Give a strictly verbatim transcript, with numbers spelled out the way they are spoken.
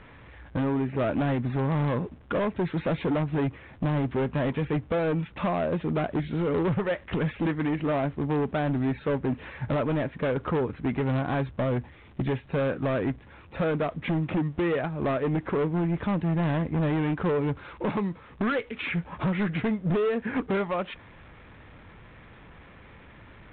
And all his like neighbours were, oh, Goldfish was such a lovely neighbour, and he just he burns tyres and that. He's just all reckless, living his life with all the band of his sobbing. And like when he had to go to court to be given an A S B O, he just uh, like he turned up drinking beer, like in the court. Well, you can't do that, you know. You're in court. And, well, I'm rich. I should drink beer wherever I.